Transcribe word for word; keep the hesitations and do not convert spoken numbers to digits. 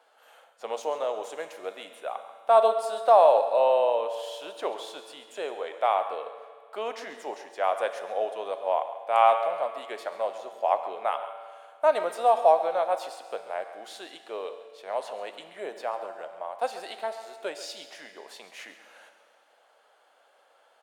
怎么说呢？我随便举个例子啊，大家都知道，呃，十九世纪最伟大的歌剧作曲家，在全欧洲的话，大家通常第一个想到就是华格纳。那你们知道华格纳他其实本来不是一个想要成为音乐家的人吗？他其实一开始是对戏剧有兴趣。